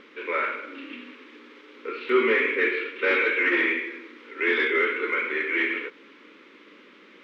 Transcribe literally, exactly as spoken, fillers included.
Assuming it's then agreed, really to implement the agreement.